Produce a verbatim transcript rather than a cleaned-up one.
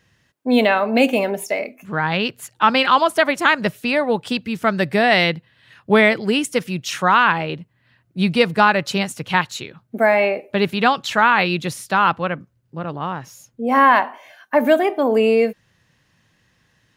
you know, making a mistake. Right. I mean, almost every time the fear will keep you from the good, where at least if you tried, you give God a chance to catch you. Right. But if you don't try, you just stop. What a, what a loss. Yeah. I really believe